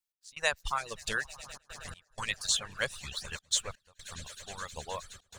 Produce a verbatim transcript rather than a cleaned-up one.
See that pile of dirt? And he pointed to some refuse that had been swept from the floor of the loft.